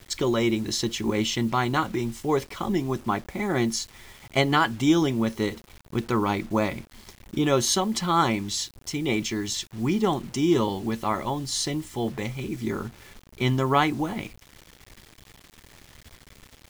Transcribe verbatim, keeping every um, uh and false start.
escalating the situation by not being forthcoming with my parents and not dealing with it with the right way. You know, sometimes, teenagers, we don't deal with our own sinful behavior in the right way.